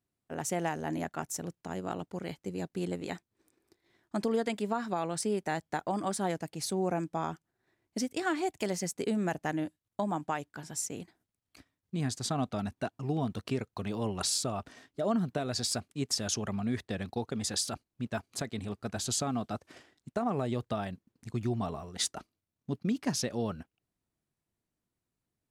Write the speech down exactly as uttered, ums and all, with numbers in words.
selälläni ja katsellut taivaalla purjehtivia pilviä. On tullut jotenkin vahva olo siitä, että on osa jotakin suurempaa ja sitten ihan hetkellisesti ymmärtänyt oman paikkansa siinä. Niinhän sitä sanotaan, että luonto kirkkoni olla saa. Ja onhan tällaisessa itseä suuremman yhteyden kokemisessa, mitä säkin Hilkka tässä sanotat, niin tavallaan jotain niin kuin jumalallista. Mutta mikä se on?